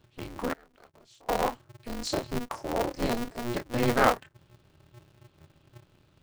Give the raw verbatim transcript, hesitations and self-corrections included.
He grabbed up a saw and said he'd crawl in and get Dave out.